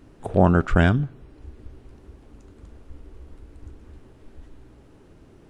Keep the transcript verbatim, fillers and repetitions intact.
corner trim,